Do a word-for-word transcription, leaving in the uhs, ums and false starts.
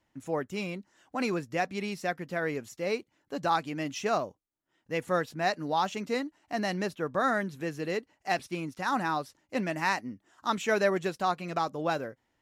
fourteen, when he was Deputy Secretary of State, the documents show. They first met in Washington, and then Mister Burns visited Epstein's townhouse in Manhattan. I'm sure they were just talking about the weather.